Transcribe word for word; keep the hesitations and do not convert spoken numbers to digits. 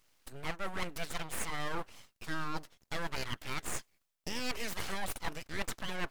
number one digital show called Elevator Pitch, and is the host of the Entrepreneur